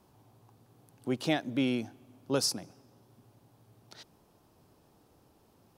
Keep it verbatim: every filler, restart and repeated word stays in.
we can't be listening.